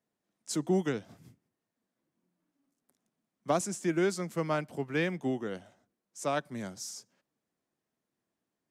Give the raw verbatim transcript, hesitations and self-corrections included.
zu Google. Was ist die Lösung für mein Problem, Google? Sag mir's.